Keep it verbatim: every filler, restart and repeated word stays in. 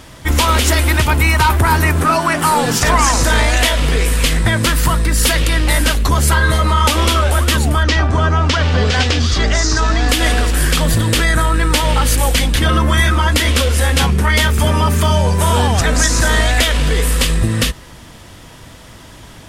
Checking if I did, I'll probably blow it on strong. Everything epic, every fucking second, and of course I love my hood. But this money, what I'm reppin', I be shitting on these niggas. Go stupid on them hoes. I'm smoking killer with my niggas, and I'm praying for my foes. Everything epic.